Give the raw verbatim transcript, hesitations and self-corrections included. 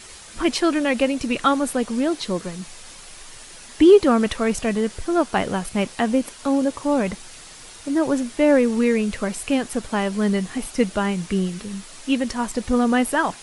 My children are getting to be almost like real children. B dormitory started a pillow fight last night of its own accord, and though it was very wearying to our scant supply of linen, I stood by and beamed, and even tossed a pillow myself.